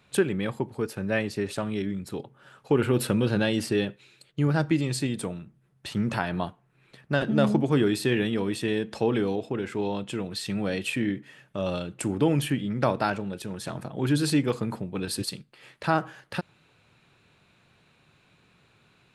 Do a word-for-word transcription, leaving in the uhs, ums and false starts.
这里面会不会存在一些商业运作，或者说存不存在一些，因为它毕竟是一种平台嘛，那那会不嗯。会有一些人有一些投流或者说这种行为去呃主动去引导大众的这种想法？我觉得这是一个很恐怖的事情。他